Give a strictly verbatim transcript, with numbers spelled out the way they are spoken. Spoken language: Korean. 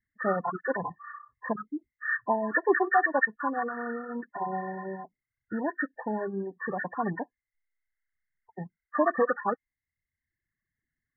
그 남쪽으로 그러고 어 조금 손재주가 좋다면은 어 이모티콘 그려서 파는 거? 네. 제가 되게 잘